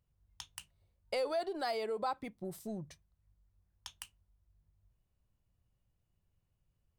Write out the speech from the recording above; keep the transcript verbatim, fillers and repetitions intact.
Ewedu na Yoruba people food.